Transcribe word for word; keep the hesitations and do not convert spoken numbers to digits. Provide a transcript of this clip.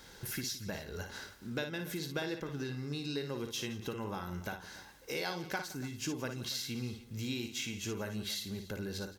Memphis Belle. Beh, Memphis Belle è proprio del millenovecentonovanta e ha un cast di giovanissimi, dieci giovanissimi per l'esattezza.